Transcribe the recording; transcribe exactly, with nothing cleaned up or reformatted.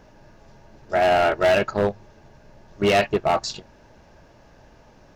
Ra radical reactive oxygen.